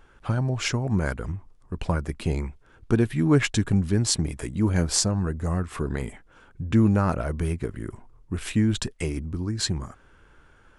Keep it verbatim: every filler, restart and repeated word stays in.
"I am sure, madam," replied the King, "but if you wish to convince me that you have some regard for me, do not, I beg of you, refuse to aid Bellissima."